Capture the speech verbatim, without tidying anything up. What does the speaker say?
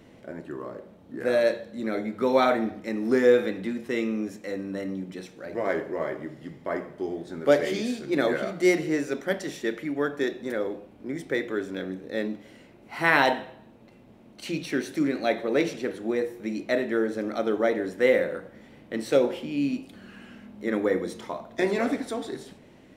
I think you're right. Yeah. That, you know, you go out and, and live and do things and then you just write. Right, right. You, you bite bulls in the but face. But he, and, you know, yeah. he did his apprenticeship. He worked at, you know, newspapers and everything and had teacher-student-like relationships with the editors and other writers there. And so he, in a way, was taught. And, you know, I think it's also, it's